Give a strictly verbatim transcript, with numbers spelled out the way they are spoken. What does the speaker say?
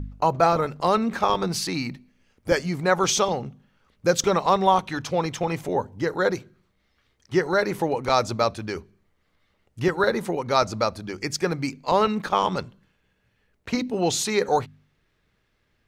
about an uncommon seed that you've never sown that's going to unlock your twenty twenty-four. Get ready. Get ready for what God's about to do. Get ready for what God's about to do. It's going to be uncommon. People will see it or